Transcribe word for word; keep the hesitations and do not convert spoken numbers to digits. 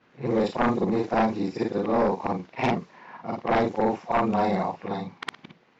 In response to Miss Tan, he said the law condemned a type of online and offline.